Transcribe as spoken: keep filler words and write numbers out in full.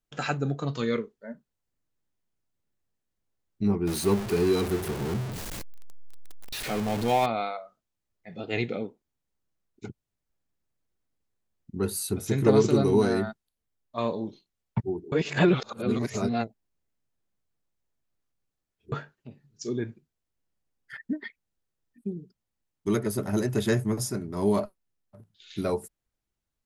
حد ممكن اطيره، فاهم؟ ما بالظبط هي الفكرة، فاهم؟ فالموضوع آه، هيبقى غريب قوي. بس بس انت الفكرة برضو اللي هو مثلا ايه. اه قول. قول قول. قال له قال له لا، بس لا. انا مسؤول انت. بقول لك مثلا، هل انت شايف مثلا ان هو لو